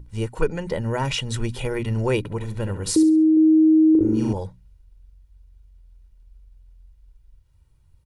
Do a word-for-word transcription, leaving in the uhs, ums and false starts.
The equipment and rations we carried in weight would have been a res- mule.